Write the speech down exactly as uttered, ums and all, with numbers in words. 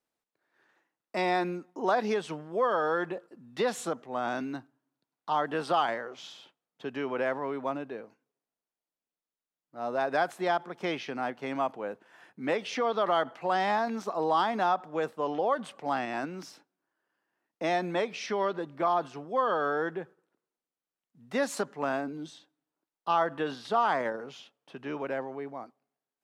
And let his word discipline our desires to do whatever we want to do. Now that, that's the application I came up with. Make sure that our plans line up with the Lord's plans, and make sure that God's word disciplines our desires to do whatever we want.